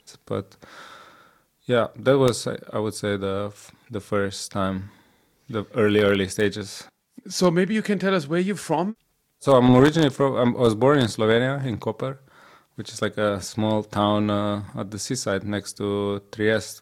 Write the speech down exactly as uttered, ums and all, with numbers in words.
But yeah, that was, I would say, the the first time, the early, early stages. So maybe you can tell us where you're from? So I'm originally from, I was born in Slovenia, in Koper, which is like a small town uh, at the seaside next to Trieste.